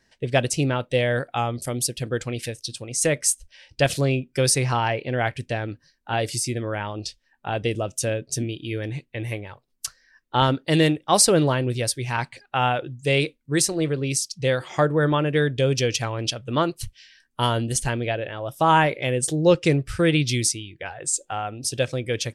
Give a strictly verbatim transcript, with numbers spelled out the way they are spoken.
They've got a team out there um, from September twenty-fifth to twenty-sixth. Definitely go say hi, interact with them. Uh, if you see them around, uh, they'd love to, to meet you and, and hang out. Um, and then also in line with Yes We Hack, uh, they recently released their Hardware Monitor Dojo Challenge of the month. Um, this time we got an L F I, and it's looking pretty juicy, you guys. Um, so definitely go check